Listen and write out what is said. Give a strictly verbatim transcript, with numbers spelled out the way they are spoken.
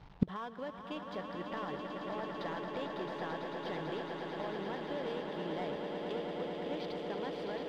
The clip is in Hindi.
भागवत के चक्रताल और जागटे के साथ चंडी और मध्य रे की लय एक उत्कृष्ट समस्वर